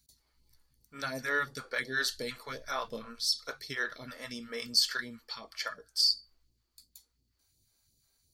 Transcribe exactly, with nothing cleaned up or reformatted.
Neither of the Beggars Banquet albums appeared on any mainstream pop charts.